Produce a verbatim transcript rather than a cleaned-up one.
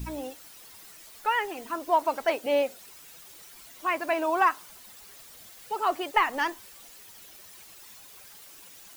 อันนี้ก็เห็นทำตัวปกติดีใครจะไปรู้ล่ะว่าเขาคิดแบบนั้น